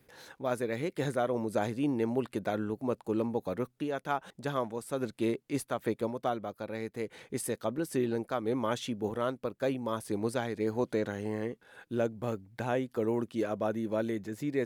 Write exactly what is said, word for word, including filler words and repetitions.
वाज़ेह रहे कि हज़ारों मुजाहिरीन ने मुल्क के दारुल हुकूमत कोलंबो का रुख किया था, जहां वो सदर के इस्तीफे का मुतालबा कर रहे थे। इससे कबल श्रीलंका में माशी बहरान पर कई माह से मुजाहिरे होते रहे हैं। लगभग ढाई करोड़ की आबादी वाले जजीरे